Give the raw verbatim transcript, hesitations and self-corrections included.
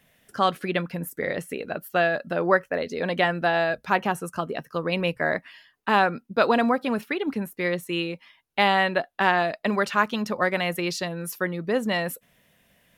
It's called Freedom Conspiracy. That's the the work that I do. And again, the podcast is called The Ethical Rainmaker. Um, but when I'm working with Freedom Conspiracy and uh, and we're talking to organizations for new business,